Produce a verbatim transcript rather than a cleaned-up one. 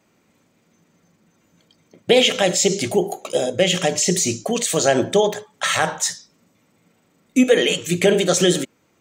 Besigheid Sipsi kurz vor seinem Tod hat überlegt, wie können wir das lösen.